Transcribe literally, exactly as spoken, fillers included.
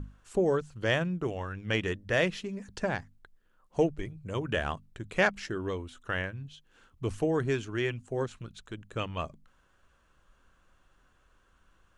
Fourth Van Dorn made a dashing attack, hoping, no doubt, to capture Rosecrans before his reinforcements could come up.